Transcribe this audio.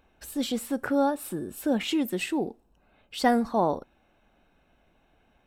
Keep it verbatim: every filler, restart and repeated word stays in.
四十四棵死色柿子树，山后